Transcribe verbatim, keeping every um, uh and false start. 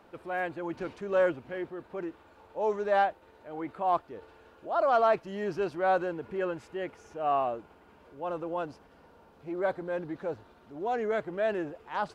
the flange, and we took two layers of paper, put it over that, and we caulked it. Why do I like to use this rather than the peel and sticks? Uh, one of the ones he recommended, because the one he recommended is asphalt.